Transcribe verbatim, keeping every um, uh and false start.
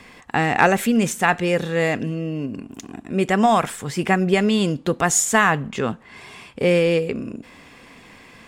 eh, alla fine sta per mh, metamorfosi, cambiamento, passaggio. Eh,